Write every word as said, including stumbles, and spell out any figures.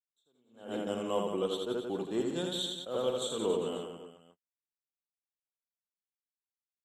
Seminari de Nobles de Cordelles a Barcelona.